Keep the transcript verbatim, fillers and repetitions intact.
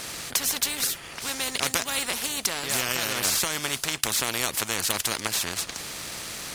to seduce women I in the way that he does. Yeah, yeah, yeah. There's so many people signing up for this after that message.